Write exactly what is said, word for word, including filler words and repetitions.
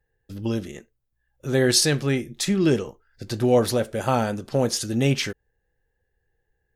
of oblivion. There is simply too little that the dwarves left behind that points to the nature